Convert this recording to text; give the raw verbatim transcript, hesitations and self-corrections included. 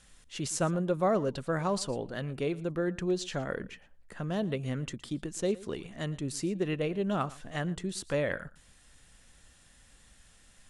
She summoned a varlet of her household and gave the bird to his charge, commanding him to keep it safely and to see that it ate enough and to spare.